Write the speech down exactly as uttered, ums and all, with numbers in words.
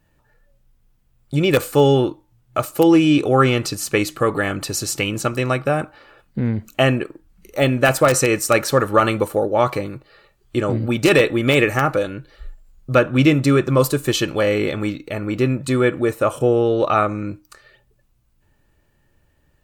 you need a full, a fully oriented space program to sustain something like that. Mm. And, and that's why I say it's like sort of running before walking. You know, mm. we did it, we made it happen, but we didn't do it the most efficient way. And we, and we didn't do it with a whole, um,